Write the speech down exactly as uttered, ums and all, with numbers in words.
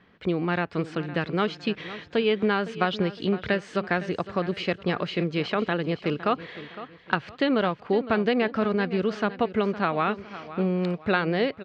Maraton Solidarności to jedna z ważnych imprez z okazji obchodów sierpnia osiemdziesiąt, ale nie tylko. A w tym roku pandemia koronawirusa poplątała plany.